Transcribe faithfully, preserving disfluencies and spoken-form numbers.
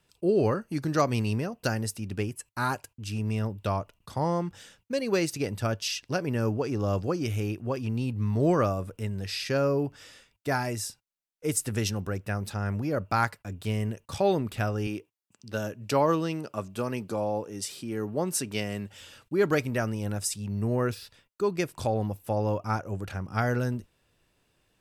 Or you can drop me an email, dynastydebates at gmail dot com. Many ways to get in touch. Let me know what you love, what you hate, what you need more of in the show. Guys, it's divisional breakdown time. We are back again. Colm Kelly, the darling of Donegal, is here once again. We are breaking down the N F C North. Go give Colm a follow at Overtime Ireland.